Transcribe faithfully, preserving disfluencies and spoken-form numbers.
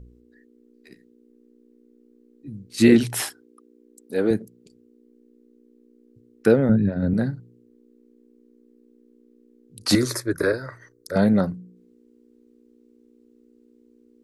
Cilt. Evet. Değil mi yani? Cilt bir de. Aynen.